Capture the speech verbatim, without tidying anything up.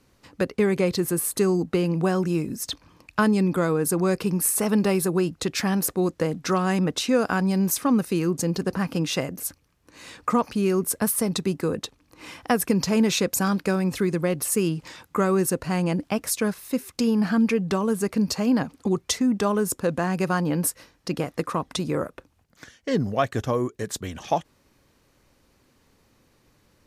But irrigators are still being well used. Onion growers are working seven days a week to transport their dry, mature onions from the fields into the packing sheds. Crop yields are said to be good. As container ships aren't going through the Red Sea, growers are paying an extra fifteen hundred dollars a container, or two dollars per bag of onions, to get the crop to Europe. In Waikato, it's been hot